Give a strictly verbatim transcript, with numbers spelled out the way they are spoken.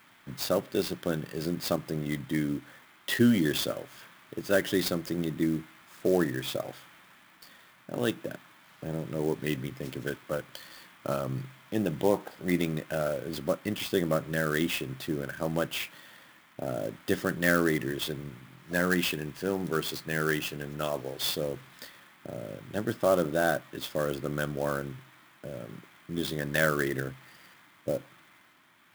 And self-discipline isn't something you do to yourself. It's actually something you do for yourself. I like that. I don't know what made me think of it, but um, in the book, reading uh, is about interesting about narration too, and how much uh, different narrators and narration in film versus narration in novels. So uh, never thought of that as far as the memoir and um, using a narrator, but